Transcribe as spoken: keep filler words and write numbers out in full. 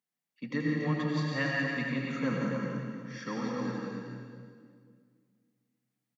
He didn't want his hand to begin trembling, showing that